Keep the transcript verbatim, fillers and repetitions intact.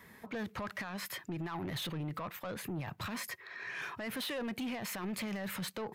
Dagbladet podcast. Mit navn er Sorine Gotfredsen, jeg er præst, og jeg forsøger med de her samtaler at forstå,